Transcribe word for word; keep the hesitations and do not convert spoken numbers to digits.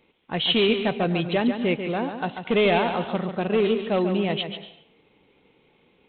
Així, cap a mitjan segle es crea el ferrocarril que unia